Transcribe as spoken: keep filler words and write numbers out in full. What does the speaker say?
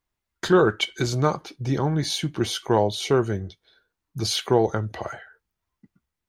Kl'rt is not the only Super-Skrull serving the Skrull Empire.